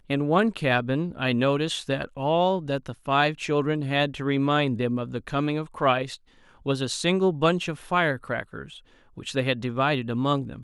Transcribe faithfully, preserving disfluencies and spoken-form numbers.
In one cabin, I noticed that all that the five children had to remind them of the coming of Christ was a single bunch of firecrackers, which they had divided among them.